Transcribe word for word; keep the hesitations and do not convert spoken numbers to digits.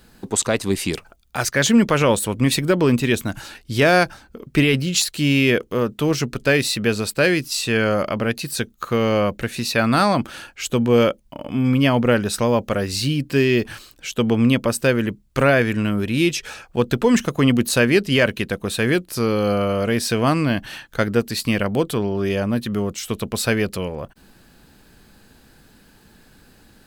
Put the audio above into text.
выпускать в эфир. А скажи мне, пожалуйста, вот мне всегда было интересно, я периодически э, тоже пытаюсь себя заставить э, обратиться к профессионалам, чтобы у меня убрали слова-паразиты, чтобы мне поставили правильную речь. Вот ты помнишь какой-нибудь совет, яркий такой совет э, Раисы Ивановны, когда ты с ней работал, и она тебе вот что-то посоветовала?